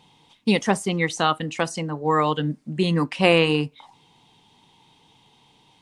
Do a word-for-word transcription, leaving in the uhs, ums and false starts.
you know, trusting yourself and trusting the world and being okay